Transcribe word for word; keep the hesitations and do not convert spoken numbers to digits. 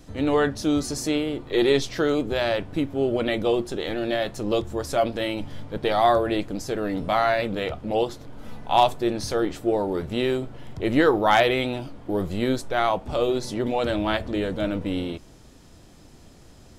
In order to succeed, it is true that people, when they go to the internet to look for something that they're already considering buying, they most often search for a review. If you're writing review style posts, you're more than likely are going to be